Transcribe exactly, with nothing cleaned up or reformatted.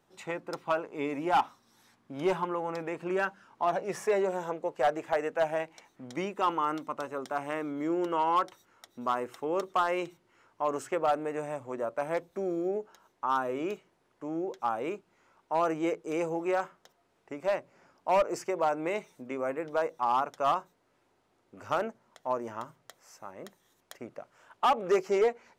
क्षेत्रफल एरिया, ये हम लोगों ने देख लिया। और इससे जो है हमको क्या दिखाई देता है, b का मान पता चलता है mu naught by four pi, और उसके बाद में जो है हो जाता है टू आई टू आई, और ये a हो गया, ठीक है। और इसके बाद में डिवाइडेड बाई r का घन, और यहाँ साइन थीटा। अब देखिए